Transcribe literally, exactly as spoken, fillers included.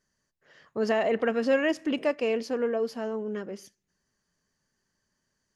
O sea, el profesor explica que él solo lo ha usado una vez.